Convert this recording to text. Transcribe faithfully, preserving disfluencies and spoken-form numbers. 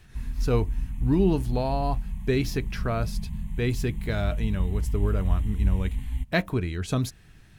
So rule of law, basic trust, basic, uh, you know, what's the word I want? You know, like equity or some